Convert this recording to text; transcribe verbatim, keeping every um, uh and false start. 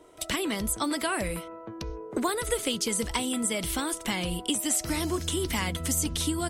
Payments on the go. One of the features of A N Z FastPay is the scrambled keypad for secure